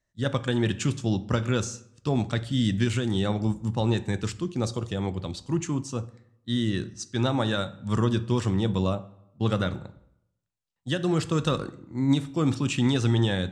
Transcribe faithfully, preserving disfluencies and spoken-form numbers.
Я, по крайней мере, чувствовал прогресс в том, какие движения я могу выполнять на этой штуке, насколько я могу там скручиваться, и спина моя вроде тоже мне была благодарна. Я думаю, что это ни в коем случае не заменяет